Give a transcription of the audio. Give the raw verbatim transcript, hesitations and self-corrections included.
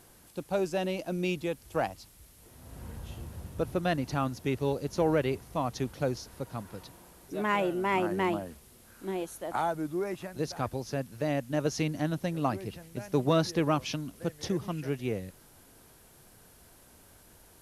to pose any immediate threat. But for many townspeople, it's already far too close for comfort. Mai, mai, mai. This couple said they'd never seen anything like it. It's the worst eruption for two hundred years.